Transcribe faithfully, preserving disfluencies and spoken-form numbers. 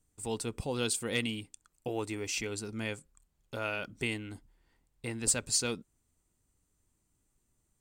of all, to apologise for any audio issues that may have uh, been in this episode.